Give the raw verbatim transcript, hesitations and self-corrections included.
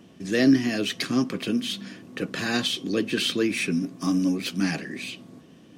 then has competence to pass legislation on those matters.